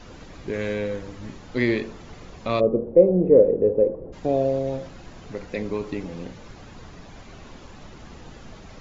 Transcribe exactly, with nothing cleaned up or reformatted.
Then okay, wait. Uh, the bench, right, there's like four rectangle thing on it.